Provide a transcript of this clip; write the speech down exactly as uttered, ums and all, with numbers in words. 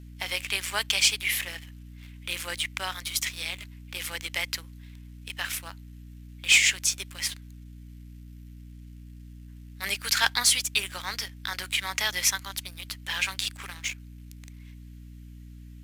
avec les voies cachées du fleuve, les voies du port industriel, les voies des bateaux, et parfois les chuchotis des poissons. On écoutera ensuite Île Grande, un documentaire de cinquante minutes par Jean-Guy Coulanges.